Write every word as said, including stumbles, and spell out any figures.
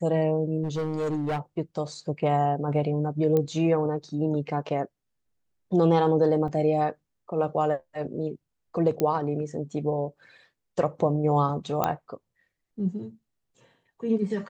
essere un'ingegneria piuttosto che magari una biologia, una chimica, che non erano delle materie con la quale mi- con le quali mi sentivo troppo a mio agio, ecco. Mhm. Quindi se ho